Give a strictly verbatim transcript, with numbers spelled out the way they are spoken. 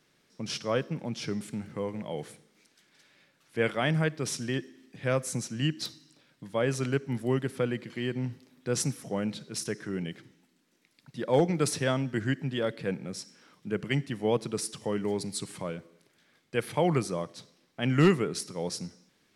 und Streiten und Schimpfen hören auf. Wer Reinheit des Le- Herzens liebt, weise Lippen wohlgefällig reden, dessen Freund ist der König. Die Augen des Herrn behüten die Erkenntnis, und er bringt die Worte des Treulosen zu Fall. Der Faule sagt, ein Löwe ist draußen.